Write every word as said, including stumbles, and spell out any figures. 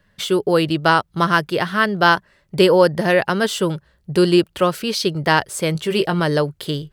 ꯁꯨ ꯑꯣꯏꯔꯤꯕ ꯃꯍꯥꯛꯀꯤ ꯑꯍꯥꯟꯕ ꯗꯦꯑꯣꯙꯔ ꯑꯃꯁꯨꯡ ꯗꯨꯂꯤꯞ ꯇ꯭ꯔꯣꯐꯤꯁꯤꯡꯗ ꯁꯦꯟꯆꯨꯔꯤ ꯑꯃ ꯂꯧꯈꯤ꯫